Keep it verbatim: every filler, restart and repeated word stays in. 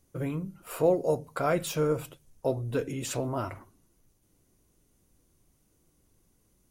Wyn folop kitesurft op de Iselmar.